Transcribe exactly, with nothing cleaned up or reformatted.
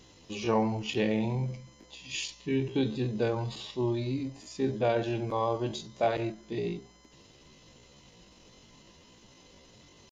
Zhongzheng, distrito de Danshui, cidade nova de Taipei